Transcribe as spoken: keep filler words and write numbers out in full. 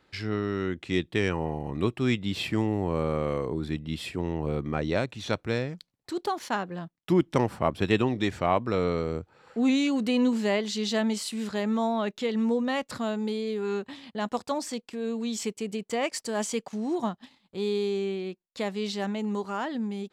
Je qui était en auto-édition, heu, aux éditions, heu, Maya, qui s'appelait? Tout en fable. Tout en fable. C'était donc des fables, heu Oui, ou des nouvelles, j'ai jamais su vraiment, heu, quel mot mettre, heu, mais heu, l'important c'est que oui, c'était des textes assez courts et qui avaient jamais de morale, mais